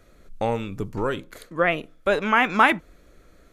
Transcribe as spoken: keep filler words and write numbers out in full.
on the break. Right. But my my